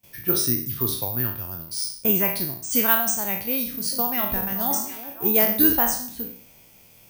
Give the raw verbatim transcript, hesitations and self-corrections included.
culture, c'est il faut se former en permanence. Exactement. C'est vraiment ça la clé. Il faut se former en permanence. Et il y a deux façons de se